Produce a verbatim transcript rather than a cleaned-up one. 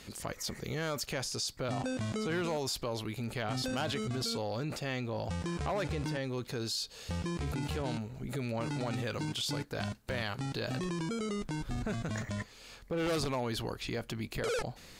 Fight something. Yeah, let's cast a spell. So here's all the spells we can cast. Magic Missile, Entangle. I like Entangle because you can kill them. You can one, one hit them just like that. Bam, dead. But it doesn't always work, so you have to be careful.